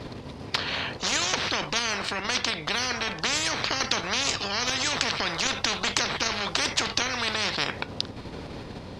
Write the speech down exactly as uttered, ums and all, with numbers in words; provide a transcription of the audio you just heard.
User banned from making grounded video content me or other users on YouTube because that will get you terminated.